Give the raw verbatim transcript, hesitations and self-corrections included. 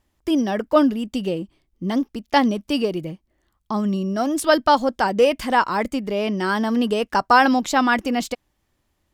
ವ್ಯಕ್ತಿ ನಡ್ಕೊಂಡ್ ರೀತಿಗೆ ನಂಗ್ ಪಿತ್ತ ನೆತ್ತಿಗೇರಿದೆ. ಅವ್ನು ಇನ್ನೊಂದ್ ಸ್ವಲ್ಪ ಹೊತ್ತು ಅದೇ ಥರ ಆಡ್ತಿದ್ರೆ ನಾನವ್ನಿಗೆ ಕಪಾಳಮೋಕ್ಷ ಮಾಡ್ತೀನಷ್ಟೇ.